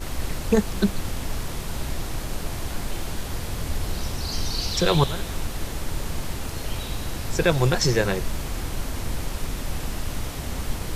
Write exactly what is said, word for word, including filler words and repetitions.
それはもうな、それはもうなしじゃない。